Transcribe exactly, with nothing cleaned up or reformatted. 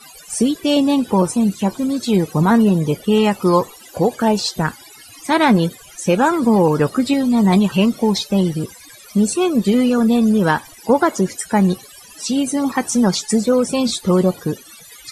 推定年俸せんひゃくにじゅうごまんえんで契約を更改した。さらに、背番号をろくじゅうななに変更している。にせんじゅうよねんにはごがつふつかにシーズン初の出場選手登録。